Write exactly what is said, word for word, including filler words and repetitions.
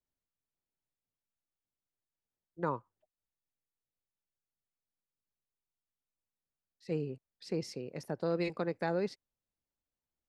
No, sí, sí, sí, está todo bien conectado y